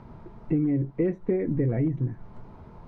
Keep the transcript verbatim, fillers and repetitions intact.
en el este de la isla.